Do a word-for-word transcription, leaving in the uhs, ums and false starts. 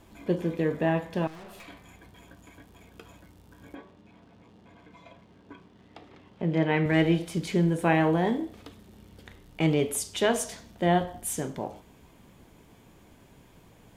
but that they're backed off. And then I'm ready to tune the violin, and it's just that simple.